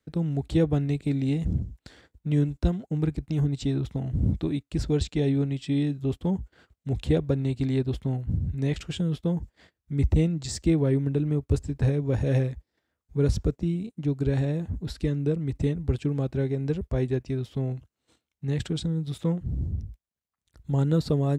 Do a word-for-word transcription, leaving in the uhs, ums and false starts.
तो मुखिया बनने के लिए न्यूनतम उम्र कितनी होनी चाहिए दोस्तों? तो इक्कीस वर्ष की आयु होनी चाहिए दोस्तों मुखिया बनने के लिए दोस्तों। नेक्स्ट क्वेश्चन दोस्तों, मीथेन जिसके वायुमंडल में उपस्थित है वह है बृहस्पति जो ग्रह है उसके अंदर मीथेन प्रचुर मात्रा के अंदर पाई जाती है दोस्तों। नेक्स्ट क्वेश्चन है दोस्तों, मानव समाज